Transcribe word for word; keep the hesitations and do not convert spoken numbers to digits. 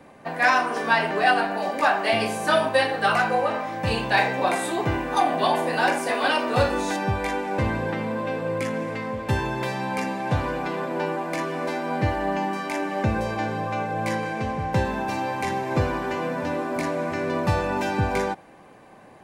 Carlos Marighella com Rua dez, São Bento da Lagoa, em Itaipuaçu. Um bom final de semana a todos!